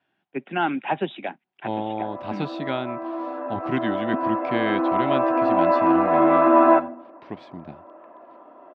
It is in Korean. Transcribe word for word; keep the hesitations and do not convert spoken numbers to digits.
베트남 다섯 시간. 다섯 시간. 어, 다섯 시간. 어, 그래도 요즘에 그렇게 저렴한 티켓이 많지 않은데 부럽습니다.